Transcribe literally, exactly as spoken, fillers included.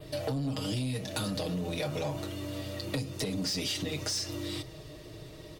und red an der neuen Block. Es denkt sich nix.